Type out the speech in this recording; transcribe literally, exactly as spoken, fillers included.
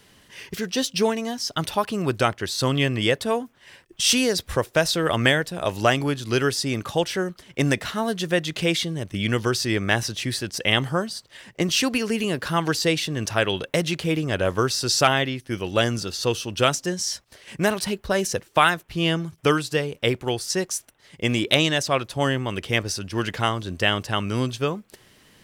If you're just joining us, I'm talking with Doctor Sonia Nieto. She is Professor Emerita of Language, Literacy, and Culture in the College of Education at the University of Massachusetts Amherst, and she'll be leading a conversation entitled Educating a Diverse Society Through the Lens of Social Justice, and that'll take place at five p.m. Thursday, April sixth in the A and S Auditorium on the campus of Georgia College in downtown Milledgeville.